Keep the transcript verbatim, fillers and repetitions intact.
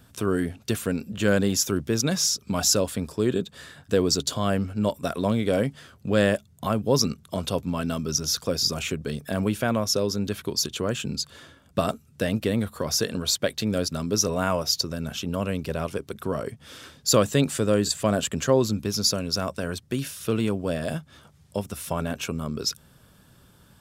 through different journeys through business, myself included. There was a time not that long ago where I wasn't on top of my numbers as close as I should be, and we found ourselves in difficult situations. But then getting across it and respecting those numbers allow us to then actually not only get out of it but grow. So I think for those financial controllers and business owners out there is be fully aware of the financial numbers.